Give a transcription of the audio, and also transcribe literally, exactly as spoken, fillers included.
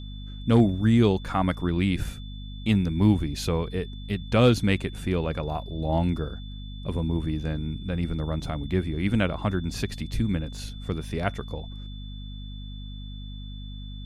no real comic relief in the movie. So it, it does make it feel like a lot longer of a movie than, than even the runtime would give you, even at one hundred sixty-two minutes for the theatrical.